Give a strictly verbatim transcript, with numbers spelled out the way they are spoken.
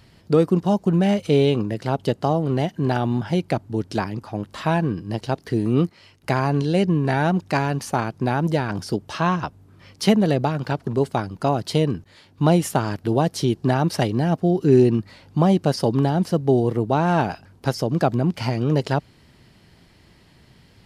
โดยคุณพ่อคุณแม่เองนะครับจะต้องแนะนำให้กับบุตรหลานของท่านนะครับถึงการเล่นน้ำการสาดน้ำอย่างสุภาพเช่นอะไรบ้างครับคุณผู้ฟังก็เช่นไม่สาดหรือว่าฉีดน้ำใส่หน้าผู้อื่นไม่ผสมน้ำสบู่หรือว่าผสมกับน้ำแข็งนะครับ